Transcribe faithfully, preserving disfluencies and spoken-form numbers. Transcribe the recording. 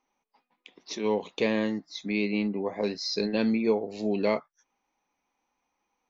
Ttruɣ kan ttmirin-d weḥd-sen am yiɣbula.